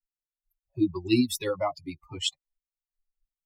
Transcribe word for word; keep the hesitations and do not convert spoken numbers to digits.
who believes they're about to be pushed